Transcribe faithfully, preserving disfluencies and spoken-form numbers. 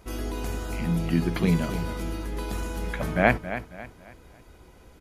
and do the cleanup. Come back, back, back, back.